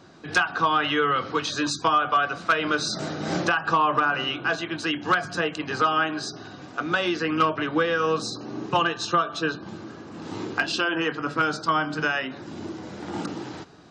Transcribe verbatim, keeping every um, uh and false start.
Dakar, Europe, which is inspired by the famous Dakar Rally. As you can see, breathtaking designs, amazing knobbly wheels, bonnet structures, and shown here for the first time today.